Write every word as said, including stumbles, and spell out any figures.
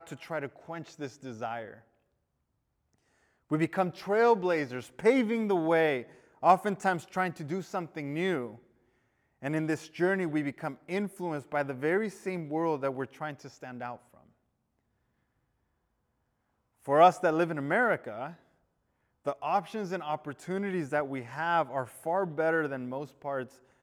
to try to quench this desire. We become trailblazers, paving the way, oftentimes trying to do something new. And in this journey, we become influenced by the very same world that we're trying to stand out from. For us that live in America, the options and opportunities that we have are far better than most parts